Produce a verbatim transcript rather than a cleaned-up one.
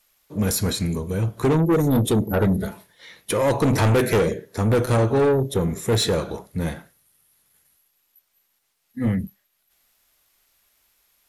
말씀하시는 건가요? 그런 거랑은 좀 다릅니다. 조금 담백해요. 담백하고 좀 프레시하고, 네. 음,